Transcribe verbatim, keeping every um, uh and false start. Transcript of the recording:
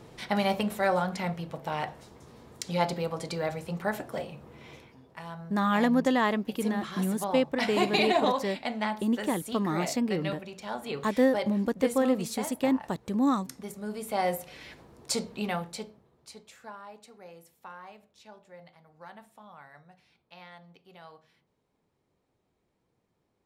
I mean, I think for a long time people thought you had to be able to do everything perfectly. നാളെ മുതൽ ആരംഭിക്കുന്ന news paper ഡെലിവറിയെക്കുറിച്ച് എനിക്ക് അല്പം ആശങ്കയുണ്ട്. അത് മുമ്പത്തെ പോലെ വിശ്വസിക്കാൻ പറ്റുമോ? To try to raise five children and run a farm and, you know,